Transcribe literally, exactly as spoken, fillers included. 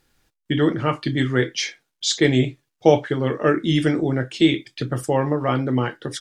You don't have to be rich, skinny, popular or even own a cape to perform a random act of